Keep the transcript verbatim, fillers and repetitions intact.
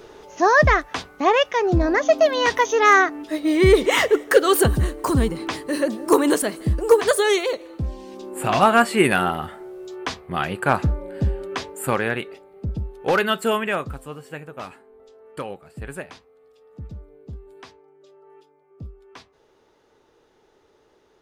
そうだ、誰かに飲ませてみようかしら。えー、工藤さん来ないで、ごめんなさいごめんなさい。騒がしいな。まあいいか。それより俺の調味料はカツオだしだけとかどうかしてるぜ。